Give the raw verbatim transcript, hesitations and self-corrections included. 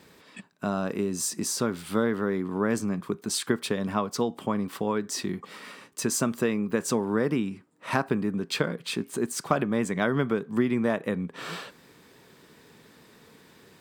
uh, is is so very, very resonant with the scripture and how it's all pointing forward to to something that's already happened in the church. It's it's quite amazing. I remember reading that and